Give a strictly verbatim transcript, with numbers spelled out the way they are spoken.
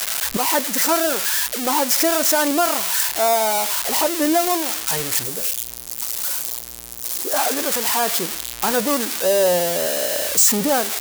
ما حد تكرر، ما حد تكرر ثاني مرة. آه الحمد لله والله. هاي مسألة يا حضرة الحاكم، أنا أقول آه السودان